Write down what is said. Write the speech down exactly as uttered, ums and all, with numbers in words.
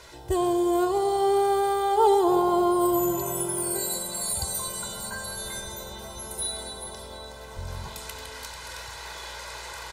The Lord.